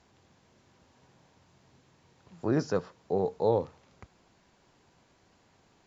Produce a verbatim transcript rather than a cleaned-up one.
вызов оо